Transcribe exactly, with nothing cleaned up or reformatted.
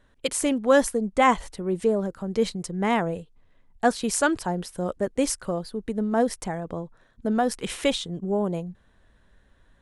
It seemed worse than death to reveal her condition to Mary, else she sometimes thought that this course would be the most terrible, the most efficient warning.